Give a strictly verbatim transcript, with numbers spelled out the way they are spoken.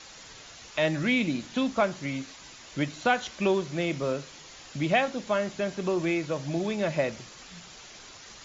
And really, two countries with such close neighbors, we have to find sensible ways of moving ahead.